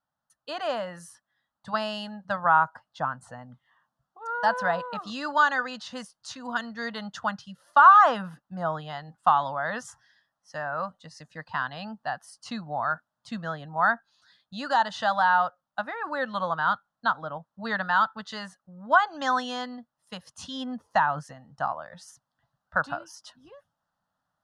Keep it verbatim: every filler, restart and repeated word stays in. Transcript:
It is Dwayne The Rock Johnson. Woo! That's right. If you want to reach his two hundred twenty-five million followers, so just if you're counting, that's two more, two million more, you got to shell out a very weird little amount, not little, weird amount, which is one million fifteen thousand dollars per Do post. You